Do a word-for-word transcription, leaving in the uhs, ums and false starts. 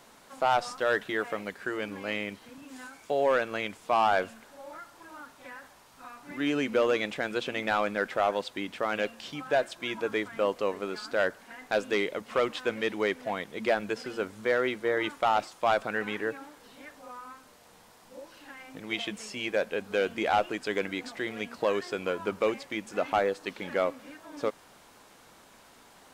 Fast start here from the crew in lane four and lane five. Really building and transitioning now in their travel speed, trying to keep that speed that they've built over the start as they approach the midway point. Again, this is a very, very fast five hundred meter. And we should see that the, the, the athletes are going to be extremely close, and the, the boat speed's the highest it can go. So